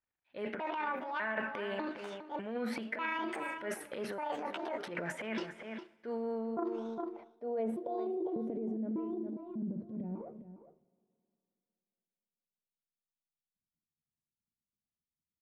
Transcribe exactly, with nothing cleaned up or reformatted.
el arte, música, pues eso es lo que yo quiero hacer, hacer. Tú, tú, es, tú serías una, un doctorado.